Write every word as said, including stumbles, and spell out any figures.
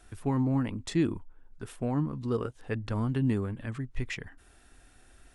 Before morning, too, the form of Lilith had dawned anew in every picture.